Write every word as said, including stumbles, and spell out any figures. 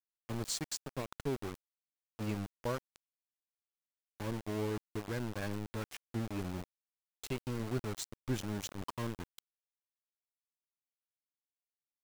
On the sixth of October, he embarked on board the Rembang Dutch Indiaman, taking with us the prisoners and convicts.